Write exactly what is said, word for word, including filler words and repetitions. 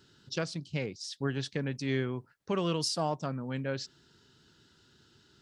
Just in case, we're just going to do, put a little salt on the windows.